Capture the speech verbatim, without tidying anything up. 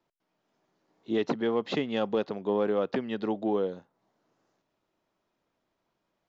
Я тебе вообще не об этом говорю, а ты мне другое.